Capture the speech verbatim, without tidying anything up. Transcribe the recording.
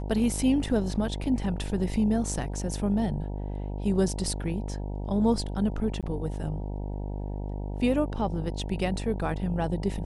but he seemed to have as much contempt for the female sex as for men. He was discreet, almost unapproachable with them. Fyodor Pavlovitch began to regard him rather differently.